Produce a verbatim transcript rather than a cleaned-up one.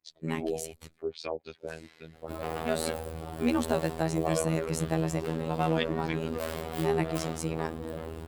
näkisit? Jos minusta otettaisiin tässä hetkessä tällä sekunnilla valokuvaa, niin minä näkisin siinä